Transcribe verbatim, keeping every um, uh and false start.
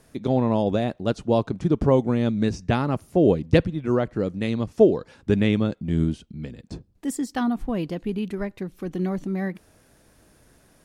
Get going on all that. Let's welcome to the program Miss Donna Foy, Deputy Director of NAMA for the NAMA News Minute. This is Donna Foy, Deputy Director for the North American.